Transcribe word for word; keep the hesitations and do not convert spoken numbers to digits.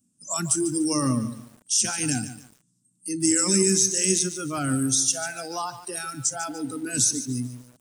onto the world. China. In the earliest days of the virus, China locked down travel domestically